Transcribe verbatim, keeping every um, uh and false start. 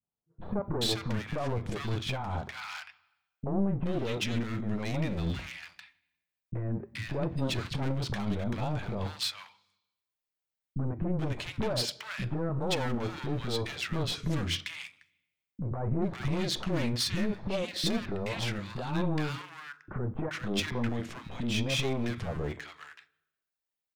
separated from fellowship with God. Only Judah remained in the land, and judgment was coming upon them also. When the kingdom split, Jeroboam was Israel's first king. By his king, he set Israel on a downward trajectory from which he never recovered.